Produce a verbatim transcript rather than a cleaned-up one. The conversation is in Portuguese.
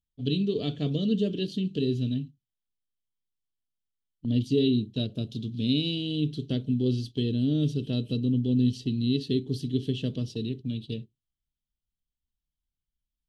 abrindo, acabando de abrir a sua empresa, né? Mas e aí, tá, tá tudo bem? Tu tá com boas esperanças? Tá, tá dando bom nesse início? Aí conseguiu fechar a parceria? Como é que é?